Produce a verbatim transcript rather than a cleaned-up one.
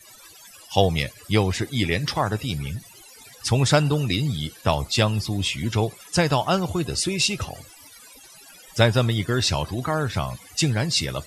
后面又是一连串的地名，从山东临沂到江苏徐州，再到安徽的睢溪口，在这么一根小竹竿上竟然写了